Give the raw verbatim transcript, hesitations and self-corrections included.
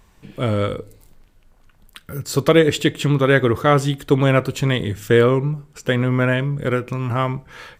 Co tady ještě, k čemu tady jako dochází, k tomu je natočený i film stejným jménem, Rettenham,